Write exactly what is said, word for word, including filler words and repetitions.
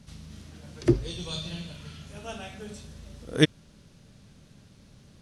ये जो बात है